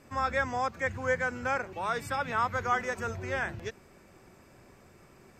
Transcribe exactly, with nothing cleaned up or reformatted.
हम आ गए मौत के कुएं के अंदर। भाई साहब यहाँ पे गाड़ियाँ चलती हैं। ये